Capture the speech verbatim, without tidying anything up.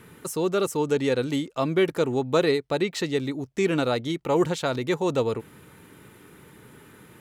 ಸೋದರಸೋದರಿಯರಲ್ಲಿ ಅಂಬೇಡ್ಕರ್ ಒಬ್ಬರೇ ಪರೀಕ್ಷೆಯಲ್ಲಿ ಉತ್ತೀರ್ಣರಾಗಿ ಪ್ರೌಢಶಾಲೆಗೆ ಹೋದವರು.